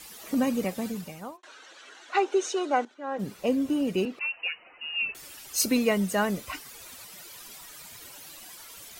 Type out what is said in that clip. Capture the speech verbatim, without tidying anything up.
그만이라고 하는데요. 화이트 씨의 남편 앤디 레이비 십일 년 전